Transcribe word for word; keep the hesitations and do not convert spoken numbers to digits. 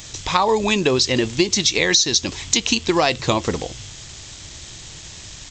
power windows, and a vintage air system to keep the ride comfortable.